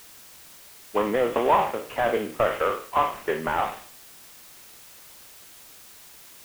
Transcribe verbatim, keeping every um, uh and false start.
When there's a loss of cabin pressure, oxygen mass,